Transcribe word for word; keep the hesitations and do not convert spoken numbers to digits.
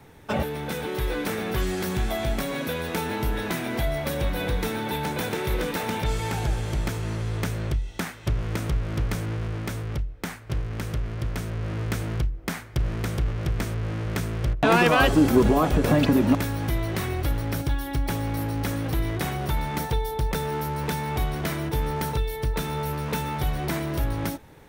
Would like to thank an